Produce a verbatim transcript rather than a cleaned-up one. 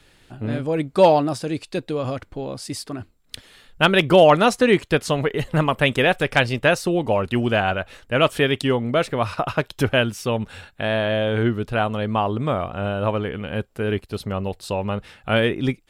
Mm. Vad är det galnaste ryktet du har hört på sistone? Nej, men det galnaste ryktet som, när man tänker efter, kanske inte är så galet. Jo, det är det. Det är att Fredrik Ljungberg ska vara aktuell som eh, huvudtränare i Malmö. Eh, det har väl ett rykte som jag har nåtts av. Men eh,